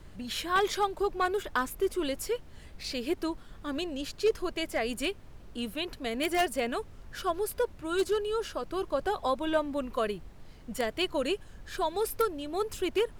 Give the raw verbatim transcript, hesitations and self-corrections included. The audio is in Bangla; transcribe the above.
বিশাল সংখ্যক মানুষ আসতে চলেছে, সেহেতু আমি নিশ্চিত হতে চাই যে ইভেন্ট ম্যানেজার যেন সমস্ত প্রয়োজনীয় সতর্কতা অবলম্বন করে, যাতে করে সমস্ত নিমন্ত্রিতের